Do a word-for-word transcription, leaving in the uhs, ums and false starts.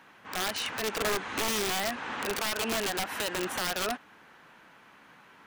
pași pentru mine, pentru a rămâne la fel în țară.